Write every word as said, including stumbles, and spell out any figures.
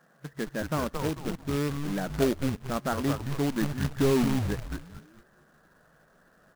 Parce que ça fait entre autres sur la peau, sans parler du taux de glucose.